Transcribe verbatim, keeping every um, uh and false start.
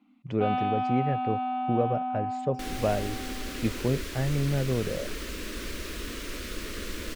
Durante el bachillerato jugaba al softball y fue animadora.